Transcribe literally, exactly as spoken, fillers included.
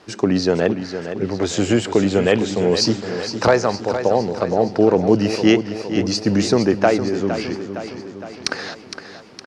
collisionnels. Les processus collisionnels sont aussi très importants, notamment pour modifier les distributions des tailles des objets.